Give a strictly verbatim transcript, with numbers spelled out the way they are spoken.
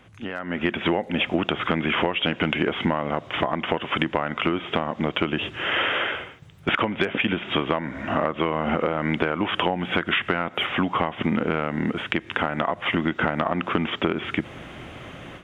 Ja, mir geht es überhaupt nicht gut, das können Sie sich vorstellen. Ich bin natürlich erstmal, habe Verantwortung für die beiden Klöster, habe natürlich, es kommt sehr vieles zusammen. Also ähm, der Luftraum ist ja gesperrt, Flughafen, ähm, es gibt keine Abflüge, keine Ankünfte, es gibt